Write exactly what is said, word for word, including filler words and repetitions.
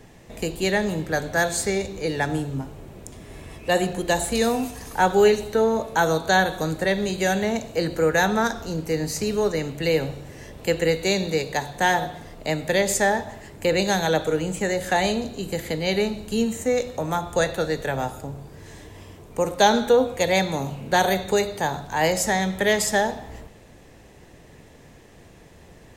que quieran implantarse en la misma. La Diputación ha vuelto a dotar con tres millones el programa intensivo de empleo, que pretende captar empresas que vengan a la provincia de Jaén y que generen quince o más puestos de trabajo. Por tanto, queremos dar respuesta a esas empresas